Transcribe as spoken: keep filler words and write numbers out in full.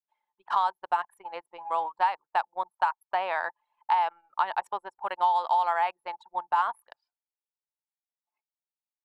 because the vaccine is being rolled out, that once that's there, um, I, I suppose it's putting all, all our eggs into one basket.